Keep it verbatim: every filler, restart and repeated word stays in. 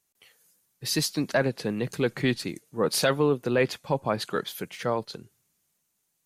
Assistant editor Nicola Cuti wrote several of the later Popeye scripts for Charlton.